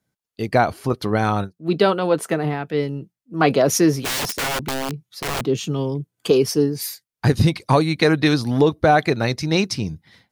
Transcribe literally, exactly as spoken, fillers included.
it got flipped around. We don't know what's going to happen. My guess is yes, there will be some additional cases. I think all you got to do is look back at nineteen eighteen.